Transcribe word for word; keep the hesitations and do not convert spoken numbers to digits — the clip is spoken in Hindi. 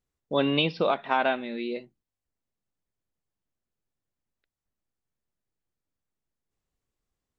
उन्नीस सौ अठारह में हुई है।